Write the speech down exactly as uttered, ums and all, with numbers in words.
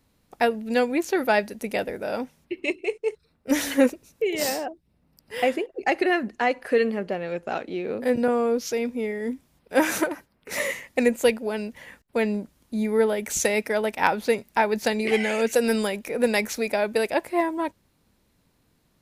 I no, we survived it together though. Yeah. I think I could have I couldn't have done it without you. And no, same here. And it's like when when you were like sick or like absent, I would send you the notes, and then like the next week I would be like, okay, I'm not